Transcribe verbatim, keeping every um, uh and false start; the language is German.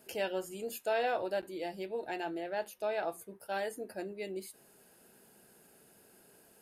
Kerosinsteuer oder die Erhebung einer Mehrwertsteuer auf Flugreisen können wir nicht